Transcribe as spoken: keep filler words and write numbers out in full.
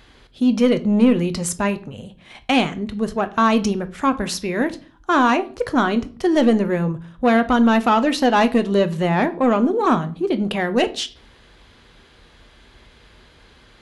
He did it merely to spite me, and, with what I deem a proper spirit, I declined to live in the room, whereupon my father said I could live there or on the lawn. He didn't care which.